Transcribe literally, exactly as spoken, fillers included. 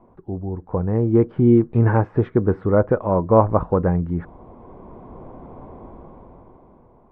عبور کنه، یکی این هستش که به صورت آگاه و خودانگیخته